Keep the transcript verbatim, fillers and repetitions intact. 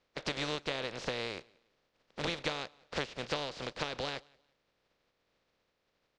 if you look at it and say, we've got Christian Gonzalez and Mekhi Black